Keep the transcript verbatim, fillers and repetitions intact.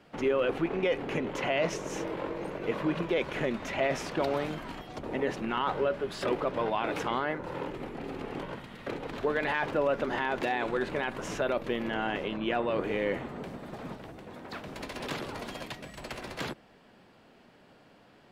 deal. If we can get contests, if we can get contests going and just not let them soak up a lot of time, we're gonna have to let them have that. And we're just gonna have to set up in uh, in yellow here.